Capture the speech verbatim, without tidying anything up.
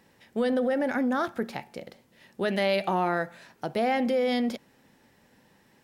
when the women are not protected, when they are abandoned.